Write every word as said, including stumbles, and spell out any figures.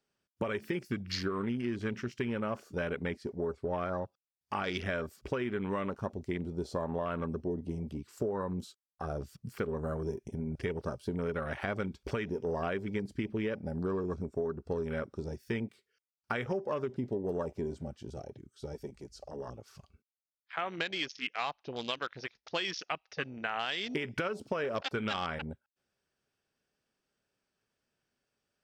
But I think the journey is interesting enough that it makes it worthwhile. I have played and run a couple games of this online on the Board Game Geek forums. I've fiddled around with it in Tabletop Simulator. I haven't played it live against people yet, and I'm really looking forward to pulling it out because I think, I hope other people will like it as much as I do because I think it's a lot of fun. How many is the optimal number? Because it plays up to nine? It does play up to nine.